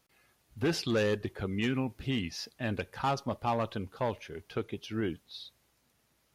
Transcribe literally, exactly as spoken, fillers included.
This led to communal peace and a cosmopolitan culture took its roots.